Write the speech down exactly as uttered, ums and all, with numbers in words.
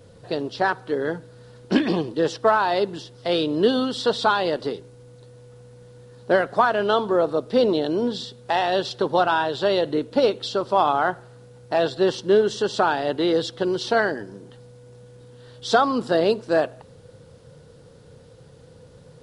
Second chapter describes a new society. There are quite a number of opinions as to what Isaiah depicts so far as this new society is concerned. Some think that